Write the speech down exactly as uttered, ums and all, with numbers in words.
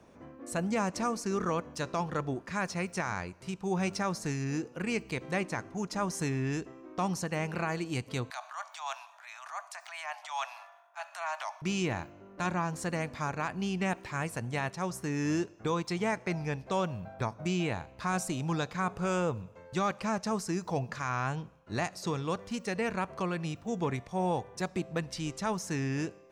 สัญญาเช่าซื้อรถจะต้องระบุค่าใช้จ่ายที่ผู้ให้เช่าซื้อเรียกเก็บได้จากผู้เช่าซื้อต้องแสดงรายละเอียดเกี่ยวกับรถยนต์หรือรถจักรยานยนต์อัตราดอกเบี้ยตารางแสดงภาระหนี้แนบท้ายสัญญาเช่าซื้อโดยจะแยกเป็นเงินต้นดอกเบี้ยภาษีมูลค่าเพิ่มยอดค่าเช่าซื้อคงค้างและส่วนลดที่จะได้รับกรณีผู้บริโภคจะปิดบัญชีเช่าซื้อ